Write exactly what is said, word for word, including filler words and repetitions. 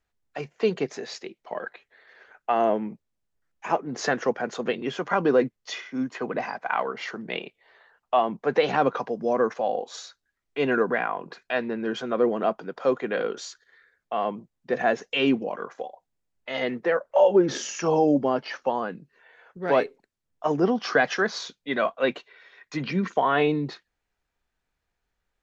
I think it's a state park. Um, out in central Pennsylvania, so probably like two, two and a half hours from me. Um, but they have a couple waterfalls in and around, and then there's another one up in the Poconos um, that has a waterfall, and they're always so much fun, right. But a little treacherous. You know, like, did you find